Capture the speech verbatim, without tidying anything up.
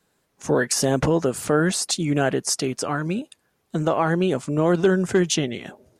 For example, the First United States Army and the Army of Northern Virginia.